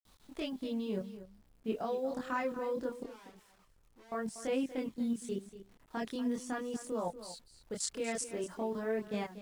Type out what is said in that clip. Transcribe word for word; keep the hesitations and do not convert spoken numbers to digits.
think he knew the old high road of life, worn safe and easy, hugging the sunny slopes, would scarcely hold her again.